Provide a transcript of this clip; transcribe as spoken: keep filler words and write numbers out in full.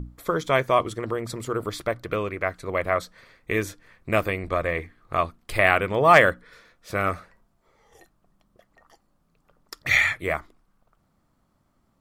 first I thought was going to bring some sort of respectability back to the White House is nothing but a, well, cad and a liar. So, yeah.